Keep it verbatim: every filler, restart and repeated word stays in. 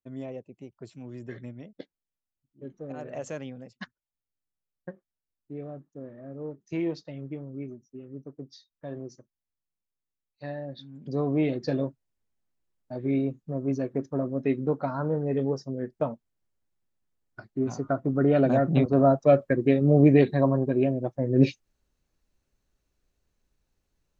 कमी आ जाती थी कुछ मूवीज देखने में। ये तो है यार यार। ऐसा नहीं होना चाहिए। ये बात तो है यार, वो थी उस टाइम की मूवीज ऐसी, अभी तो कुछ कर नहीं सकते। खैर, हम्म, जो भी है चलो। अभी मैं भी जाके थोड़ा बहुत एक दो काम है मेरे वो समेटता हूँ। बाकी हाँ, वैसे काफी बढ़िया मैं लगा अपनी। तुमसे बात बात करके, मूवी देखने का मन कर गया मेरा फाइनली।